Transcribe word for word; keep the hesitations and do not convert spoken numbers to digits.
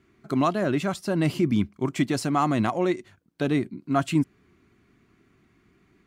K mladé lyžařce nechybí. Určitě se máme na oli, tedy na čín.